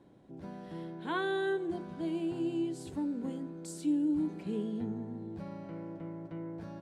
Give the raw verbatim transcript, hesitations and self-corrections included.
I'm the place from whence you came.